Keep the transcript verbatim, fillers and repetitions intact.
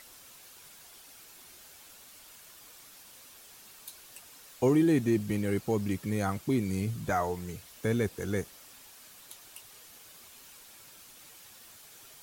Orílẹ̀-èdè Benin Republic ni à ń pè ní Dahomey tẹ́lẹ̀tẹ́lẹ̀.